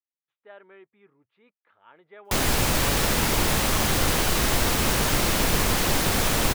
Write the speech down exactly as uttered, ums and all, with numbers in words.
रस्त्यार मेळपी रुचीक खाण जेवण